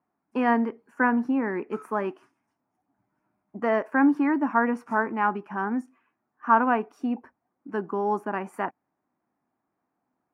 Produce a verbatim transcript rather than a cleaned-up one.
And from here, it's like, the from here, the hardest part now becomes, how do I keep the goals that I set